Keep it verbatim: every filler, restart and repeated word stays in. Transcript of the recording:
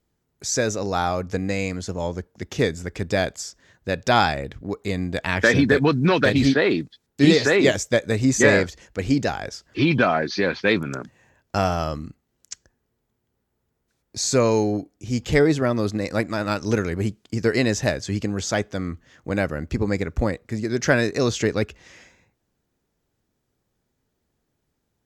says aloud the names of all the, the kids, the cadets that died in the action. That he, that, well, no, that, that he, he saved. He yes, saved. Yes, that, that he saved, yeah. but he dies. He dies, yeah, saving them. Um. So he carries around those names, like not, not literally, but he they're in his head, so he can recite them whenever. And people make it a point because they're trying to illustrate, like,